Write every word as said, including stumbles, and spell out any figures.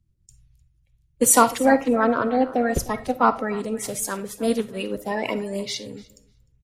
The software can run under the respective operating systems natively without emulation.